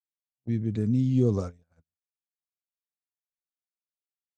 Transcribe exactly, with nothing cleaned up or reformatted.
Birbirlerini yiyorlar yani.